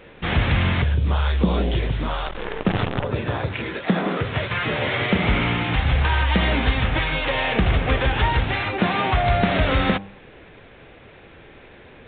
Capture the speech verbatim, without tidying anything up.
My voice gets my only I could ever expect. I am defeated with a